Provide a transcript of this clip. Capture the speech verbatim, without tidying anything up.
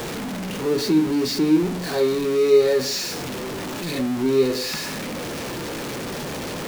O C B C, I A S and V S